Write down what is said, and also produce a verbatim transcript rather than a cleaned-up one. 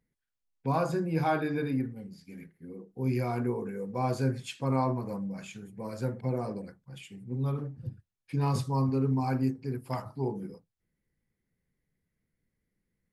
Bazen ihalelere girmemiz gerekiyor. O ihale oluyor. Bazen hiç para almadan başlıyoruz. Bazen para alarak başlıyoruz. Bunların finansmanları, maliyetleri farklı oluyor.